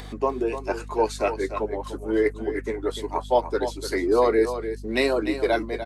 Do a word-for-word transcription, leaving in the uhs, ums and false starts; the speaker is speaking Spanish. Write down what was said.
un montón de estas cosas, de cómo es como que tienen los, sus apóstoles, sus seguidores, Neo literalmente